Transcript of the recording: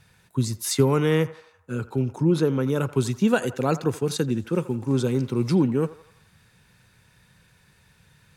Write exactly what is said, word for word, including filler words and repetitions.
acquisizione eh, conclusa in maniera positiva e tra l'altro forse addirittura conclusa entro giugno.